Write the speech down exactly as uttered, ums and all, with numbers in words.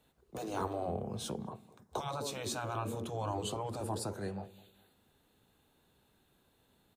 Vediamo, insomma, cosa ci riserverà il futuro. Un saluto e forza Cremo.